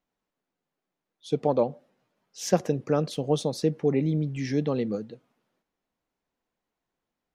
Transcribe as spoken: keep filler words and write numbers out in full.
Cependant, certaines plaintes sont recensées pour les limites du jeu dans les mods.